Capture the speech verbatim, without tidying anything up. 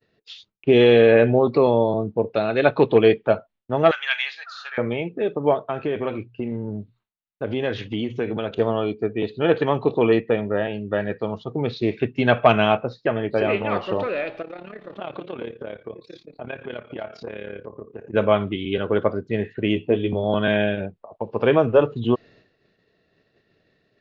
che è molto importante, è la cotoletta, non alla milanese necessariamente, proprio anche quella che, che- la Wiener Schnitzel, come la chiamano i tedeschi. Noi la chiamiamo cotoletta in, Ve- in Veneto, non so come si, fettina panata, si chiama in italiano, Sì, non lo no, so. cotoletta, da noi Ah, cotoletta. cotoletta, Sì, ecco. sì, sì. A me quella piace proprio piatti da bambino, con le patatine fritte, il limone. Potrei mangiarti giù